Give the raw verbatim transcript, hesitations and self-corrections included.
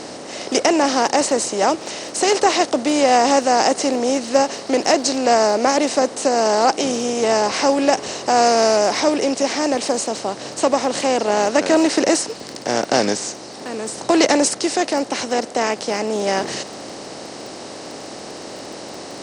لأنها أساسية. سيلتحق بهذا التلميذ من أجل معرفة رأيه حول حول امتحان الفلسفة. صباح الخير، ذكرني في الاسم. أنس. أنس، قل لي أنس، كيف كان التحضير تاعك؟ يعني